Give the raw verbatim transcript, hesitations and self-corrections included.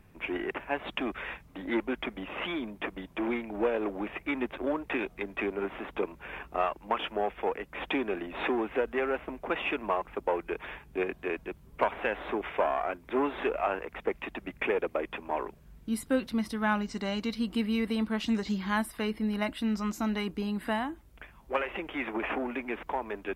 It has to be able to be seen to be doing well within its own internal system, uh, much more for externally. So that there are some question marks about the, the, the, the process so far, and those are expected to be cleared up by tomorrow. You spoke to Mister Rowley today. Did he give you the impression that he has faith in the elections on Sunday being fair? Well, I think he's withholding his comment